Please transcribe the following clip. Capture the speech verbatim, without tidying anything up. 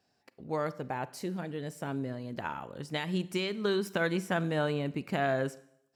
worth about two hundred and some million dollars. Now, he did lose thirty some million because